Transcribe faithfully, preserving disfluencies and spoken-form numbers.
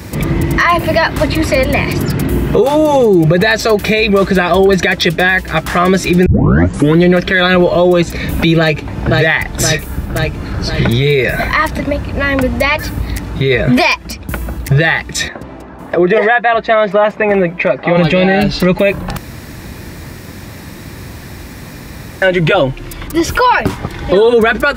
I forgot what you said last. Ooh, but that's okay, bro, because I always got your back. I promise, even California, North Carolina will always be like, like that. Like, like, like. Yeah. I have to make it nine with that. Yeah. That. That. We're doing rap battle challenge, last thing in the truck. You oh want to join gosh. in real quick? Andrew, go. The score. Oh, rap about